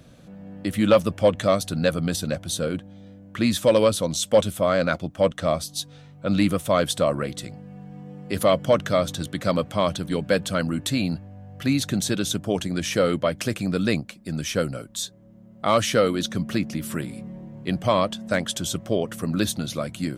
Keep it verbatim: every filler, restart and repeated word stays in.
If you love the podcast and never miss an episode, please follow us on Spotify and Apple Podcasts and leave a five-star rating. If our podcast has become a part of your bedtime routine, please consider supporting the show by clicking the link in the show notes. Our show is completely free, in part thanks to support from listeners like you.